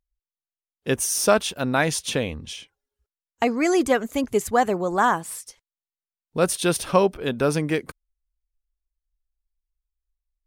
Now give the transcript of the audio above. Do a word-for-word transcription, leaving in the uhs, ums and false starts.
It's such a nice change. I really don't think this weather will last. Let's just hope it doesn't get cold.